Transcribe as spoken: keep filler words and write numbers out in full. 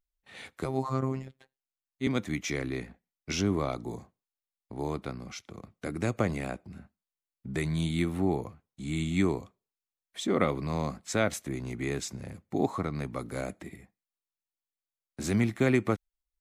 Кого хоронят? Им отвечали: живаго. Вот оно что. Тогда понятно. Да не его, ее. Все равно, царствие небесное, похороны богатые. Замелькали по